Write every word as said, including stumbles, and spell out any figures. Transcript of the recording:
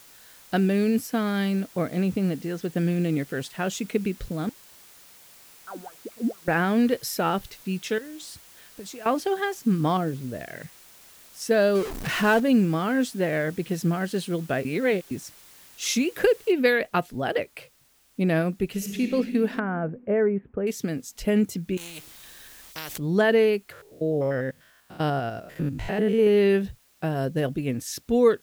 a moon sign or anything that deals with the moon in your first house, she could be plump. Round, soft features, but she also has Mars there. So having Mars there, because Mars is ruled by Aries, she could be very athletic, you know, because people who have Aries placements tend to be athletic or uh, competitive. Uh, they'll be in sports.